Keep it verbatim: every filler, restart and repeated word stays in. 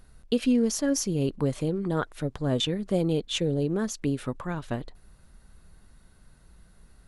If you associate with him not for pleasure, then it surely must be for profit.